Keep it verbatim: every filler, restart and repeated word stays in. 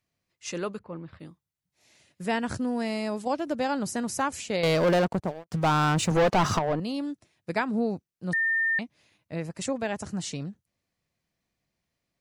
שלא בכל מחיר. ואנחנו uh, עוברות לדבר על נושא נוסף שעולה לכותרות בשבועות האחרונים, וגם הוא נושא uh, וקשור ברצח נשים.